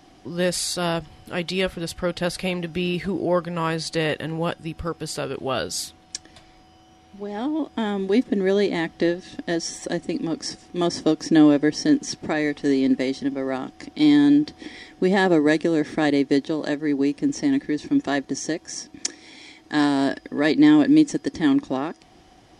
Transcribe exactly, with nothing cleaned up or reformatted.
this uh, idea for this protest came to be, who organized it, and what the purpose of it was. Well, um, we've been really active, as I think most, most folks know, ever since prior to the invasion of Iraq. And we have a regular Friday vigil every week in Santa Cruz from five to six. Uh, right now it meets at the town clock.